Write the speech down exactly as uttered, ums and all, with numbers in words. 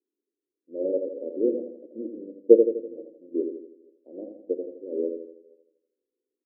Но эта проблема отнюдь не в собственном деле, она в целом человека.